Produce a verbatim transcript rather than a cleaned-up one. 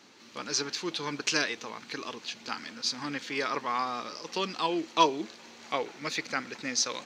طبعا اذا بتفوتوا هون بتلاقي طبعا كل ارض شو بتعمل، بس هون فيها أربعة طن او او او ما فيك تعمل اثنين سوا.